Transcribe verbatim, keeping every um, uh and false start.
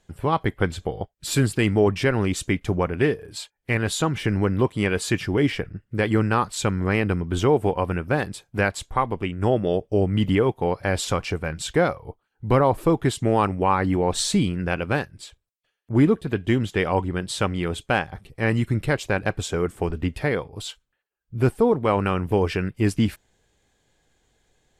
Anthropic principle, since they more generally speak to what it is, an assumption when looking at a situation that you're not some random observer of an event that's probably normal or mediocre as such events go, but are focused more on why you are seeing that event. We looked at the doomsday argument some years back, and you can catch that episode for the details. The third well-known version is the